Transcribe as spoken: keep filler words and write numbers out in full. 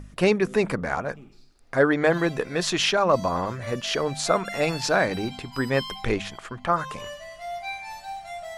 Came to think about it, I remembered that Missus Schallebaum had shown some anxiety to prevent the patient from talking.